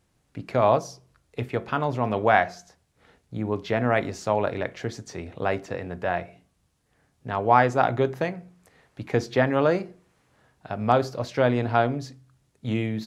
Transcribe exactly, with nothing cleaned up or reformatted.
Because if your panels are on the west, you will generate your solar electricity later in the day. Now, why is that a good thing? Because generally, uh, most Australian homes use